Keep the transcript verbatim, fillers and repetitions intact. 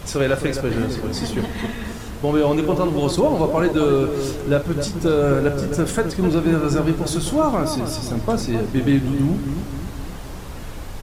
C'est vrai, il a fait exprès, c'est sûr. Bon, mais on est content de vous recevoir. On va parler de la petite, euh, la petite fête que nous avez réservée pour ce soir. C'est sympa, c'est bébé et doudou.